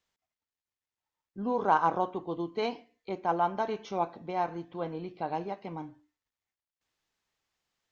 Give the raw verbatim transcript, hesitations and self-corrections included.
Lurra harrotuko dute eta landaretxoak behar dituen elikagaiak eman.